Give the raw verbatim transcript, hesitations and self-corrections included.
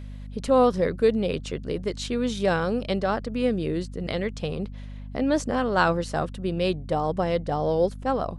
He told her good-naturedly that she was young and ought to be amused and entertained, and must not allow herself to be made dull by a dull old fellow.